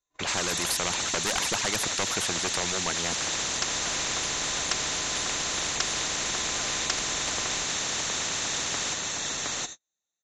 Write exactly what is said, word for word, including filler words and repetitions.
الحالة دي بصراحة، فدي أحلى حاجة في الطبخ في البيت عموما يعني.